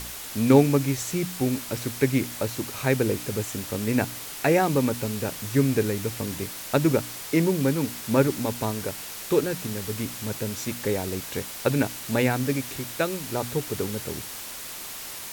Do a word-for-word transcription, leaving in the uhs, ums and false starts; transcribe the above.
ꯅꯣꯡꯃꯒꯤ ꯁꯤ ꯄꯨꯡ ꯑꯁꯨꯛꯇꯒꯤ ꯑꯁꯨꯛ ꯍꯥꯏꯕ ꯂꯩꯇꯕ ꯁꯤꯟꯐꯝꯅꯤꯅ ꯑꯌꯥꯝꯕ ꯃꯇꯝꯗ ꯌꯨꯝꯗ ꯂꯩꯕ ꯐꯪꯗꯦ ꯑꯗꯨꯒ ꯏꯃꯨꯡ ꯃꯅꯨꯡ ꯃꯔꯨꯞ ꯃꯄꯥꯡꯒ ꯇꯣꯠꯅ ꯇꯤꯟꯅꯕꯒꯤ ꯃꯇꯝꯁꯤ ꯀꯌꯥ ꯂꯩꯇ꯭ꯔꯦ ꯑꯗꯨꯅ ꯃꯌꯥꯝꯗꯒꯤ ꯈꯤꯇꯪ ꯂꯥꯞꯊꯣꯛꯄꯗꯧꯅ ꯇꯧꯏ꯫